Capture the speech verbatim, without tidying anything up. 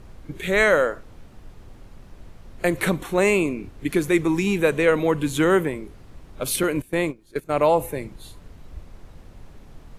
compare and complain because they believe that they are more deserving of certain things, if not all things.